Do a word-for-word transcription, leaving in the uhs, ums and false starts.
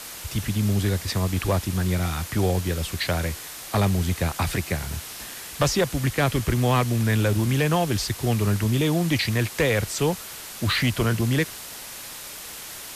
tipi di musica che siamo abituati in maniera più ovvia ad associare alla musica africana. Bassi ha pubblicato il primo album nel duemilanove, il secondo nel duemilaundici, nel terzo, uscito nel duemila